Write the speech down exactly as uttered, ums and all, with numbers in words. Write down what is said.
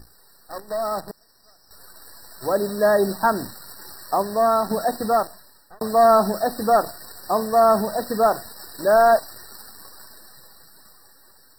الله أكبر ولله الحمد. الله أكبر الله أكبر الله أكبر لا